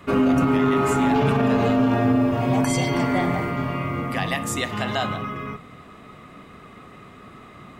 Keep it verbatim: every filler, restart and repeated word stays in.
Galaxia Escaldada. Galaxia Escaldada.